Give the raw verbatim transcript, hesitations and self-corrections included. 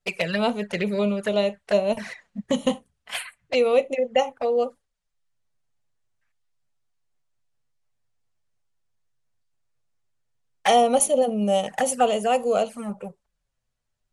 يكلمها في التليفون وطلعت بيموتني من الضحك هو. آه مثلا، اسف على الازعاج والف مبروك.